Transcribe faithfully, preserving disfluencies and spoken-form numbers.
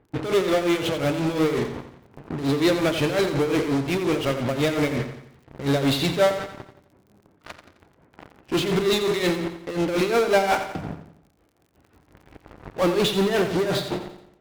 Doctores de varios organismos de, del Gobierno Nacional, del Poder Ejecutivo, que nos acompañaron en, en la visita. Yo siempre digo que en, en realidad la, cuando hay sinergias